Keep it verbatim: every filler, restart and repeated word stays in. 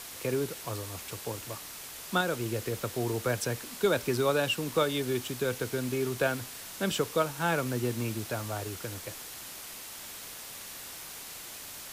került azonos csoportba. Mára véget ért a Pólópercek. Következő adásunkkal jövő csütörtökön délután, nem sokkal háromnegyed négy után várjuk Önöket.